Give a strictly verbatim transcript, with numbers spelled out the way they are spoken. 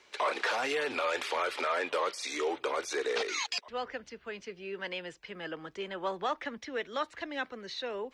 on Kaya nine five nine dot co dot za. Welcome to Point of View. My name is Pimelo Modena. Well, welcome to it. Lots coming up on the show.